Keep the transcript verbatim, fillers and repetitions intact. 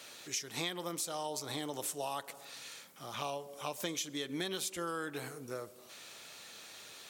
should handle themselves and handle the flock, uh, how, how things should be administered, the